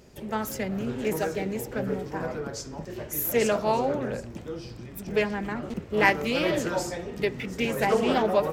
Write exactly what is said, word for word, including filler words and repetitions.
subventionner les organismes communautaires. C'est le rôle du gouvernement. La Ville, depuis des années, on va